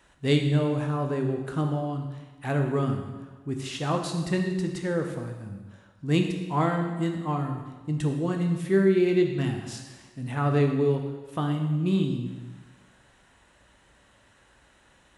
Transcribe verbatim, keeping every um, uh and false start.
They know how they will come on at a run, with shouts intended to terrify them, linked arm in arm into one infuriated mass, and how they will find mean